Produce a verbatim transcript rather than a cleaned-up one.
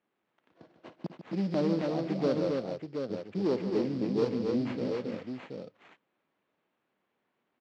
Together, together, two of them were in research.